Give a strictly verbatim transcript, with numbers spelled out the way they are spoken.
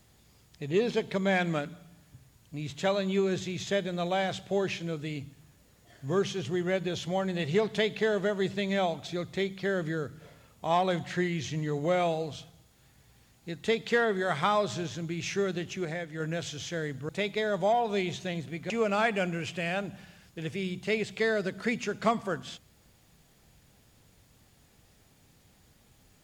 It is a commandment. And he's telling you, as he said in the last portion of the verses we read this morning, that he'll take care of everything else. He'll take care of your olive trees and your wells. He'll take care of your houses and be sure that you have your necessary bread. Take care of all these things, because you and I understand that if he takes care of the creature comforts,